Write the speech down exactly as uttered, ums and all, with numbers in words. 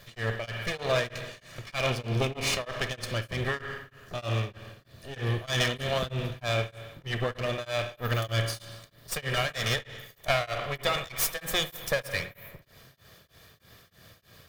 here, but I feel like the paddle's a little sharp against my finger. Um, you know, I'm the only one have me working on that, ergonomics, so you're not an idiot. Uh, we've done extensive testing.